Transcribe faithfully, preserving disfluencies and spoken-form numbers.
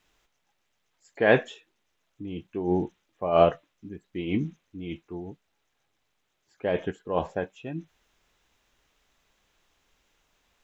Sketch need to for this beam need to sketch its cross section.